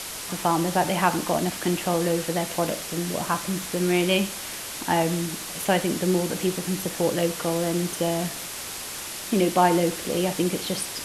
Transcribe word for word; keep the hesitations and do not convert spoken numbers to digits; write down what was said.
the farmers, like they haven't got enough control over their products and what happens to them really. Um, so I think the more that people can support local and uh, you know, buy locally, I think it's just